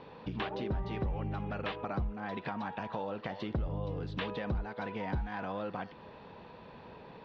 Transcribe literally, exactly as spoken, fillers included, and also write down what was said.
मची मची phone number रपर अपना आईडी का माटा खोल कैची फ्लोस मुझे माला करके आना रोल बट